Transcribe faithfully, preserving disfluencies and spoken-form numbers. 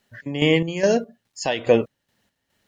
biennial cycle.